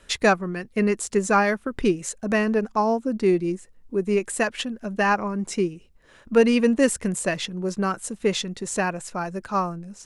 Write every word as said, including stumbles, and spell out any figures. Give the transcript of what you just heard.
government, in its desire for peace, abandoned all the duties with the exception of that on tea, but even this concession was not sufficient to satisfy the colonists.